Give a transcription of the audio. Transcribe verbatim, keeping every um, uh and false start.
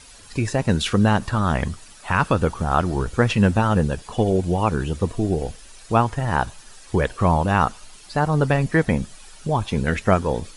Sixty seconds from that time, half of the crowd were threshing about in the cold waters of the pool, while Tad, who had crawled out, sat on the bank dripping, watching their struggles.